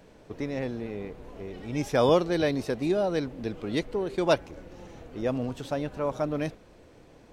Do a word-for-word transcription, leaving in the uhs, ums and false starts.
Agustín es el eh, iniciador de la iniciativa del, del proyecto de Geoparque. Llevamos muchos años trabajando en esto.